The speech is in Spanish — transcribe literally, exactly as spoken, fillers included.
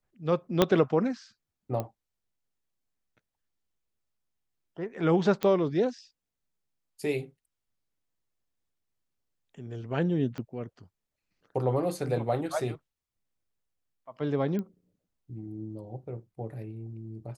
¿No, no te lo pones? No. ¿Eh? ¿Lo usas todos los días? Sí, En el baño y en tu cuarto. por lo menos el ¿Un del papel baño, de baño? sí. ¿Papel de baño? No, pero por ahí va.